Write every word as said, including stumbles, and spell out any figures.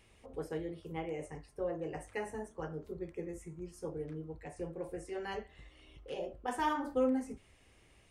Pues soy originaria de San Cristóbal de las Casas. Cuando tuve que decidir sobre mi vocación profesional, eh, pasábamos por una situación